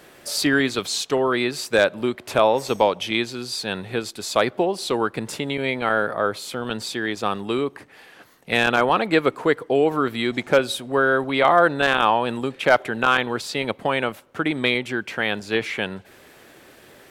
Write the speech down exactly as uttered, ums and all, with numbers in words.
series of stories that Luke tells about Jesus and his disciples. So we're continuing our, our sermon series on Luke. And I want to give a quick overview because where we are now in Luke chapter nine, we're seeing a point of pretty major transition.